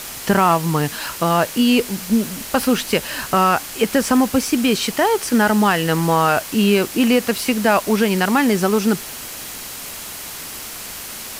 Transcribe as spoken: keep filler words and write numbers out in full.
травмы. И, послушайте, это само по себе считается нормальным, и, или это всегда уже ненормально и заложено